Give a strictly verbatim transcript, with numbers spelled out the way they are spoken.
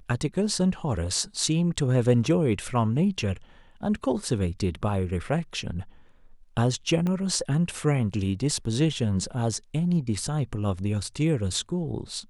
Atticus and Horace seem to have enjoyed from nature, and cultivated by reflection, as generous and friendly dispositions as any disciple of the austerer schools.